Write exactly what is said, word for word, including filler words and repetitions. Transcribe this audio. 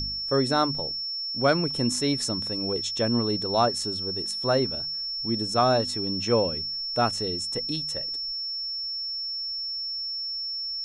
For example, when we conceive something which generally delights us with its flavour, we desire to enjoy, that is, to eat it.